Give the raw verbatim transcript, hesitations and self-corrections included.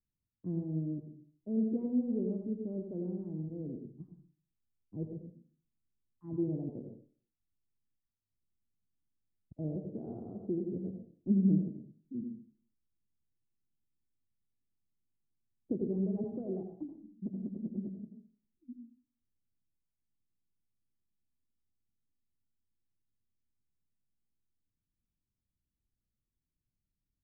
Mm, ¿En qué año llegó Cristóbal Colón a América? Ahí está. Adivina entonces. Eso, sí, sí, sí. Que te quedan de la escuela.